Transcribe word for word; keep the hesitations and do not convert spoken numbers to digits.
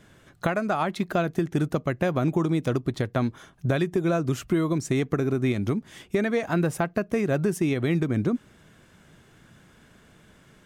கடந்த ஆட்சி காலத்தில் திருத்தப்பட்ட வன்கொடுமை தடுப்புச் சட்டம் தலித்துகளால் துஷ்பிரயோகம் செய்யப்படுகிறது என்றும், எனவே அந்த சட்டத்தை ரத்து செய்ய வேண்டும் என்றும்